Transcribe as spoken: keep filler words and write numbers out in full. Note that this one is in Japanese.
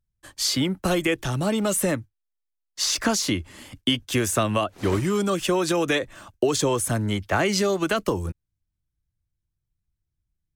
心配でたまりません。しかし一休さんは余裕の表情で和尚さんに大丈夫だとう